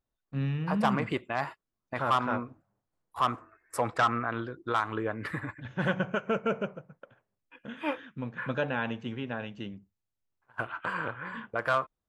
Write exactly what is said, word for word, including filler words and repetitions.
อืถ้าจำไม่ผิดมนะในความครับครับ ความทรงจำอันลางเลือน มันมันก็นานจริงๆพี่นานจริง แล้วก็